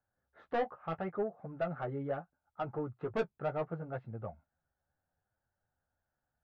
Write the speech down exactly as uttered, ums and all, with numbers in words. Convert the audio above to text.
Stock हाथाइखौ हमदां हायैया आंखौ जोबोद रागा फोजोंगासिनो दं।